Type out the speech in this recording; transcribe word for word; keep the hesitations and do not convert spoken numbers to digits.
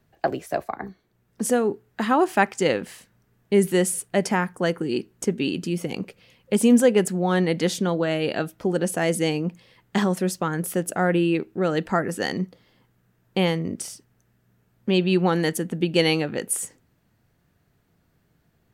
at least so far. So how effective is this attack likely to be, do you think? It seems like it's one additional way of politicizing a health response that's already really partisan, and maybe one that's at the beginning of its